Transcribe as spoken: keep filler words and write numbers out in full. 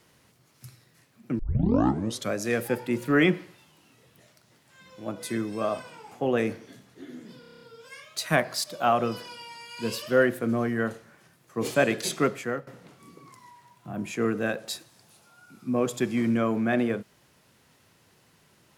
To Isaiah fifty-three. I want to uh, pull a text out of this very familiar prophetic scripture. I'm sure that most of you know many of